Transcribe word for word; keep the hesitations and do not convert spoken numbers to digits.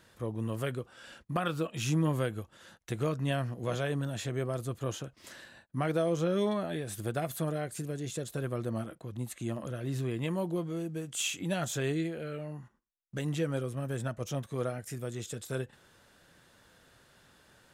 progu nowego, bardzo zimowego tygodnia. Uważajmy na siebie, bardzo proszę. Magda Orzeł jest wydawcą Reakcji dwadzieścia cztery, Waldemar Kłodnicki ją realizuje. Nie mogłoby być inaczej. Będziemy rozmawiać na początku Reakcji dwadzieścia cztery